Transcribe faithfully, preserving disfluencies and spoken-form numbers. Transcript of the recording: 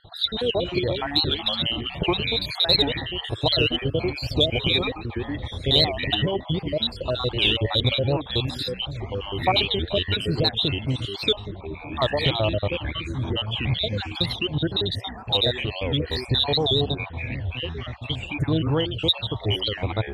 Doing great.